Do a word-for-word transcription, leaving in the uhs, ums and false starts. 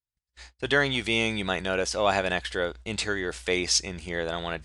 So during UVing, you might notice, oh, I have an extra interior face in here that I want to